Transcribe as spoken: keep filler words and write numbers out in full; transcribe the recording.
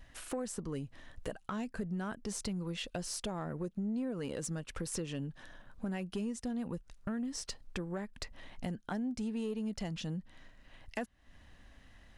forcibly that I could not distinguish a star with nearly as much precision when I gazed on it with earnest, direct, and undeviating attention as